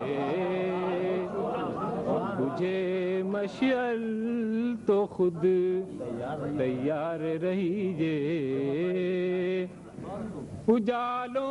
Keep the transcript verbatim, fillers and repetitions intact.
तुझे मशअल तो खुद तैयार रहीजे उजालों